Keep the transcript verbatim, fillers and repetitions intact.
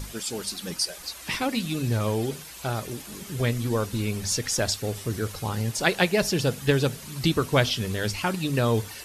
their sources make sense. How do you know uh, when you are being successful for your clients? I, I guess there's a there's a deeper question in there. Is how do you know